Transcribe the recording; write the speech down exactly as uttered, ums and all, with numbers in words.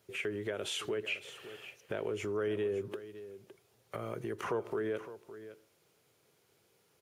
Make sure you got a switch that was rated uh, the appropriate